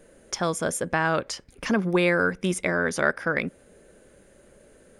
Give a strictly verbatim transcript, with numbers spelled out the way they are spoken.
tells us about kind of where these errors are occurring.